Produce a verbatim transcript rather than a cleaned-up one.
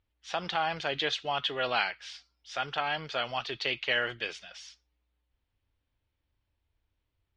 Sometimes I just want to relax. Sometimes I want to take care of business.